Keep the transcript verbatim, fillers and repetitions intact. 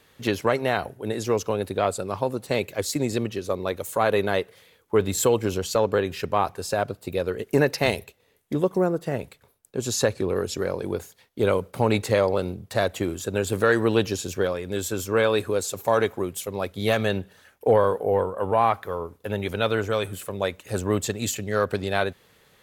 Right now, when Israel's going into Gaza, and the hull of the tank, I've seen these images on like a Friday night where these soldiers are celebrating Shabbat, the Sabbath, together in a tank. You look around the tank. There's a secular Israeli with, you know, ponytail and tattoos, and there's a very religious Israeli, and there's an Israeli who has Sephardic roots from like Yemen or or Iraq, or and then you have another Israeli who's from like has roots in Eastern Europe or the United.